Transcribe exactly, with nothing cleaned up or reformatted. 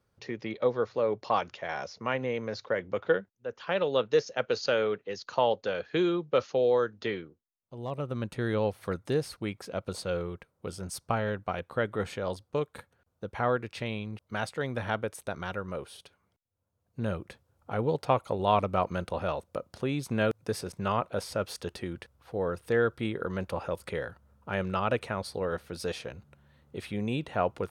to the Overflow podcast. My name is Craig Booker. The title of this episode is called The Who Before Do. A lot of the material for this week's episode was inspired by Craig Groeschel's book, The Power to Change, Mastering the Habits That Matter Most. Note, I will talk a lot about mental health, but please note this is not a substitute for therapy or mental health care. I am not a counselor or physician. If you need help with